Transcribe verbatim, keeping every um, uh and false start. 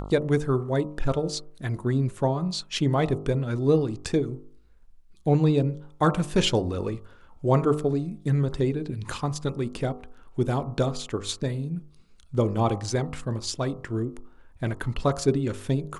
Yet with her white petals and green fronds, she might have been a lily too. Only an artificial lily, wonderfully imitated and constantly kept, without dust or stain, though not exempt from a slight droop and a complexity of faint